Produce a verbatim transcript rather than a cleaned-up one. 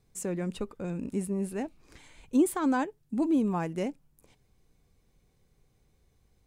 söylüyorum çok e, izninizle. İnsanlar bu minvalde